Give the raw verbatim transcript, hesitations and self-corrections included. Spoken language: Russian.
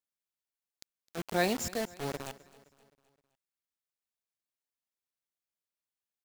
Украинское порно.